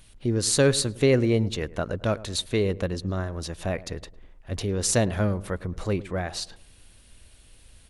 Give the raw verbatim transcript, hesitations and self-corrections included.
He was so severely injured that the doctors feared that his mind was affected, and he was sent home for a complete rest.